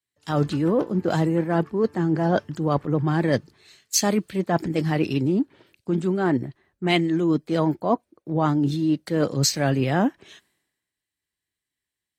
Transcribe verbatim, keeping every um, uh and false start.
Audio untuk hari Rabu tanggal dua puluh Maret. Sari berita penting hari ini, kunjungan Menlu Tiongkok Wang Yi ke Australia,